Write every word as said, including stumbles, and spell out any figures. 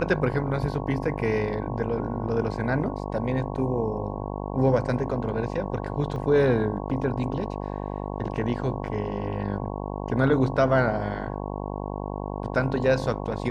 Por ejemplo, no sé si supiste que de lo, lo de los enanos también estuvo, hubo bastante controversia, porque justo fue el Peter Dinklage el que dijo que, que no le gustaba tanto ya su actuación